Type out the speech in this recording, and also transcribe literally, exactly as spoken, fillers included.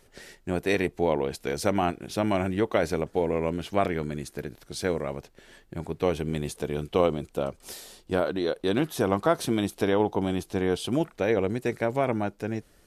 ne ovat eri puolueista. Ja samaan, samaanhan jokaisella puolueella on myös varjoministerit, jotka seuraavat jonkun toisen ministeriön toimintaa. Ja, ja, ja nyt siellä on kaksi ministeriä ulkoministeriössä, mutta ei ole mitenkään varma, että niitä